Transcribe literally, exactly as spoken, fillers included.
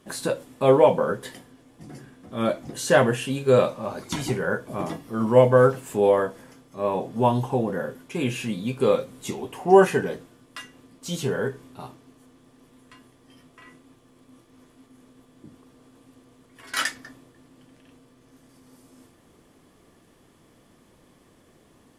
a robot， 呃，下边是一个呃机器人啊 ，robot for 呃 one holder， 这是一个酒托式的机器人啊。